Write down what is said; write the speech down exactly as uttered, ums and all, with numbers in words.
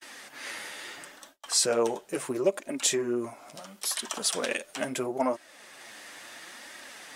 So if we look into, let's do it this way, into one of